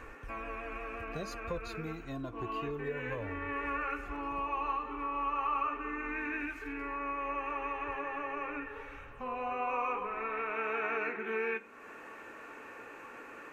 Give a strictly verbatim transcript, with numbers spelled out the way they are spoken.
This puts me in a peculiar role.